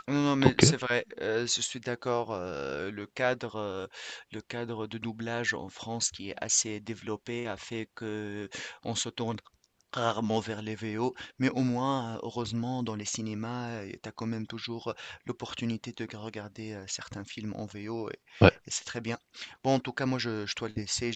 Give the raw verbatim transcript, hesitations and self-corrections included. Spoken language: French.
Non, non, mais Ok. c'est vrai, heu, je suis d'accord, heu, le cadre, heu, le cadre de doublage en France qui est assez développé a fait que on se tourne rarement vers les V O, mais au moins, heu, heureusement dans les cinémas, tu as quand même toujours l'opportunité de regarder, heu, certains films en V O et Ouais. et c'est très bien. Bon, en tout cas, moi je je dois te laisser.